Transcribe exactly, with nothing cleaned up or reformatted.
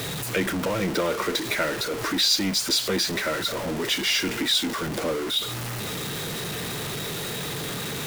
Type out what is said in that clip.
A combining diacritic character precedes the spacing character on which it should be superimposed.